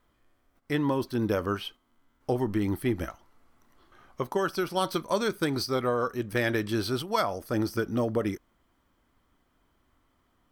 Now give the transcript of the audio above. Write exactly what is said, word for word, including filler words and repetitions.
in most endeavors over being female. Of course, there's lots of other things that are advantages as well, things that nobody